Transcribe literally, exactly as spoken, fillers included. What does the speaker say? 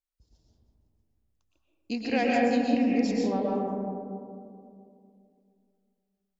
играть в игры бесплатно